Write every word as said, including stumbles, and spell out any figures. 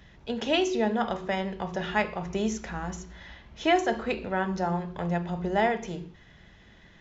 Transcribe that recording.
In case you are not a fan of the hype of these cars, here's a quick rundown on their popularity.